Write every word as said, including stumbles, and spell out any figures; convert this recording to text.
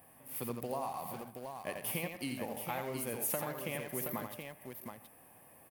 for the Blob at Camp Eagle. I was at summer camp with my camp with my